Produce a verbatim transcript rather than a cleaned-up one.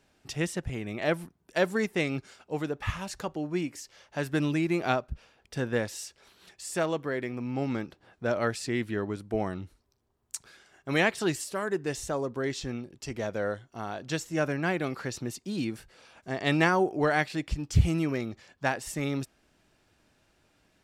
anticipating. Every, everything over the past couple weeks has been leading up to this, celebrating the moment that our Savior was born. And we actually started this celebration together uh, just the other night on Christmas Eve. And now we're actually continuing that same